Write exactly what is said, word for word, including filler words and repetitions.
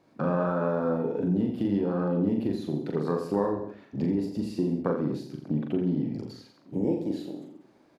некий, некий суд разослал двести семь повесток, никто не явился. Некий суд?